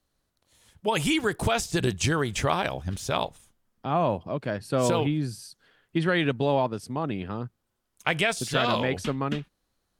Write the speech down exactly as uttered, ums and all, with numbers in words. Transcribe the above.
Well, he requested a jury trial himself. Oh, okay. So, so he's he's ready to blow all this money, huh? I guess to so. try to make some money.